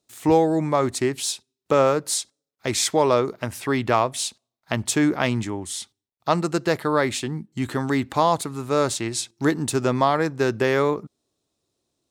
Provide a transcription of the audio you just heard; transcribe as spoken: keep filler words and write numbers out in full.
floral motifs, birds, a swallow and three doves, and two angels. Under the decoration, you can read part of the verses written to the Madre de Deo